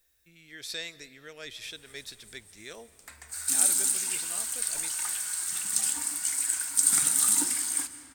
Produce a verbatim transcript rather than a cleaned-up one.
You're saying that you realize you shouldn't have made such a big deal out of it when he was in office? I mean...